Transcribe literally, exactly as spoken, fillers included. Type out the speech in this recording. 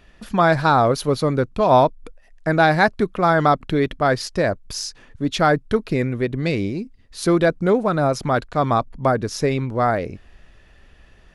My house was on the top, and I had to climb up to it by steps, which I took in with me, so that no one else might come up by the same way.